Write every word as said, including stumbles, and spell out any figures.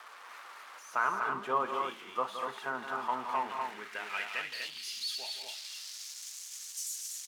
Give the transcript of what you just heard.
Sam and Georgie thus return to Hong Kong with their identities swapped.